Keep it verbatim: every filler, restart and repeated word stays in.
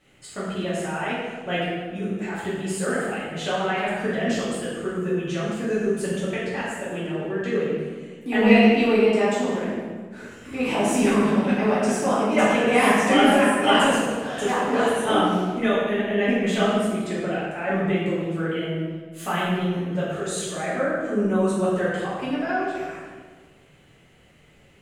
from P S I, like, you have to be certified. Michelle and I have credentials that prove that we jumped through the hoops and took a test, that we know what we're doing. You waited, you waited to have children because you I went to school. I mean, yeah, like, yeah, lots of, lots of, um, you know, and, and I think Michelle can speak to it, but I, I'm a big believer in finding the prescriber who knows what they're talking about.